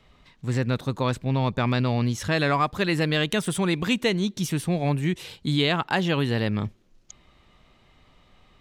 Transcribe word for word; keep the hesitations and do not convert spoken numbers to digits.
Vous êtes notre correspondant permanent en Israël. Alors après les Américains, ce sont les Britanniques qui se sont rendus hier à Jérusalem.